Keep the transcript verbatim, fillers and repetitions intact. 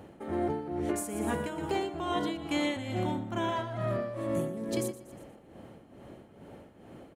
Será que alguém pode querer comprar? Tem antes...